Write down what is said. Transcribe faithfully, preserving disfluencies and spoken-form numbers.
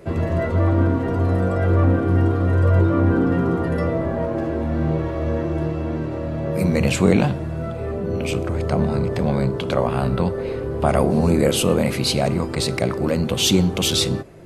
En Venezuela, nosotros estamos en este momento trabajando para un universo de beneficiarios que se calcula en doscientos sesenta.